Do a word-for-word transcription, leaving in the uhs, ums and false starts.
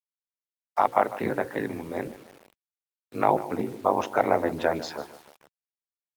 A partir d'aquell moment, Naupli va buscar la venjança.